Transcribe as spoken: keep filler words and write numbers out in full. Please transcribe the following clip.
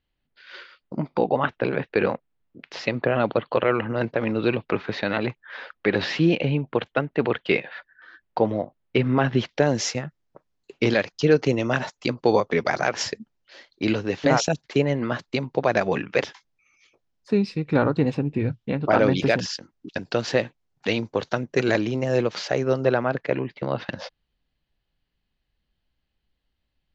Un poco más tal vez, pero siempre van a poder correr los noventa minutos los profesionales. Pero sí es importante porque como es más distancia, el arquero tiene más tiempo para prepararse y los Claro, defensas tienen más tiempo para volver, sí, sí, claro, tiene sentido, tiene para totalmente sentido. ubicarse. Entonces, es importante la línea del offside donde la marca el último defensa.